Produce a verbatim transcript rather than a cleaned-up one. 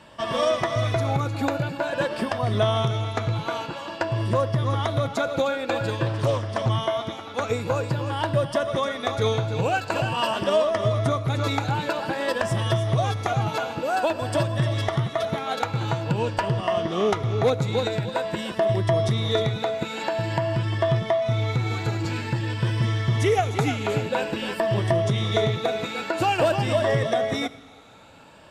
जो अखियूं रंग रखियूं अला यो जमालो छतो इन जो हो जमाल ओ इहो जमालो छतो इन जो हो जमालो जो खटी आयो खैर सा हो जमालो ओ मुझो नहीं काल हो जमालो ओ जिए लतीफ मुझो जिए जिए जिए लतीफ मुझो जिए लतीफ ओ जिए लतीफ